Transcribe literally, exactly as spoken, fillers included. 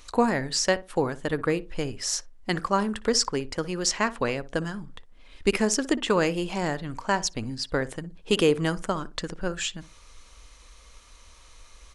Squire set forth at a great pace, and climbed briskly till he was halfway up the mount. Because of the joy he had in clasping his burthen, he gave no thought to the potion.